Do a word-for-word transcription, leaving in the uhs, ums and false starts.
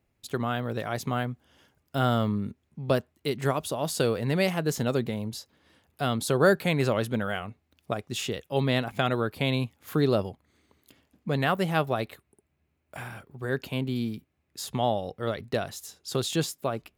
Monster Mime or the Ice Mime. Um, but it drops also, and they may have had this in other games. Um, so rare candy's always been around, like the shit. Oh man, I found a rare candy, free level. But now they have like uh, rare candy small or like dust. So it's just like